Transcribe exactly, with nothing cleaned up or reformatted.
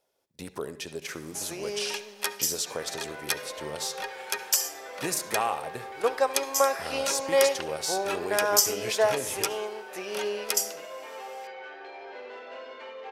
deeper into the truths which Jesus Christ has revealed to us. This God uh, speaks to us in a way that we can understand Him.